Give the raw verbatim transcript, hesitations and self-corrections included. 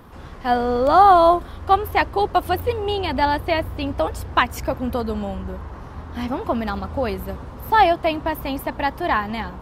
Hello! Como se a culpa fosse minha dela ser assim, tão antipática com todo mundo. Ai, vamos combinar uma coisa? Só eu tenho paciência pra aturar, né?